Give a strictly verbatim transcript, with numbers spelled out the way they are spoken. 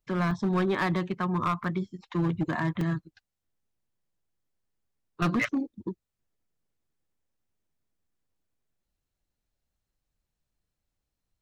itulah semuanya ada, kita mau apa di situ juga ada gitu. Bagus sih.